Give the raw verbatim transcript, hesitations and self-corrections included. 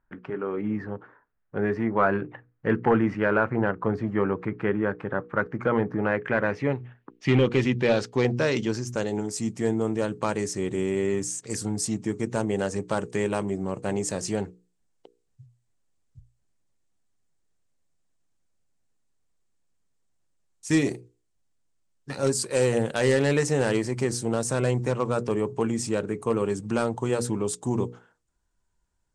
el que lo hizo. Entonces igual el policía a la final consiguió lo que quería, que era prácticamente una declaración. Sino que si te das cuenta, ellos están en un sitio en donde al parecer es, es un sitio que también hace parte de la misma organización. Sí, es, eh, ahí en el escenario dice que es una sala de interrogatorio policial de colores blanco y azul oscuro.